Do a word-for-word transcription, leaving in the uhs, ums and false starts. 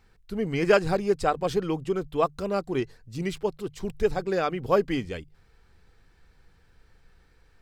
তুমি মেজাজ হারিয়ে চারপাশের লোকজনের তোয়াক্কা না করে জিনিসপত্র ছুঁড়তে থাকলে আমি ভয় পেয়ে যাই।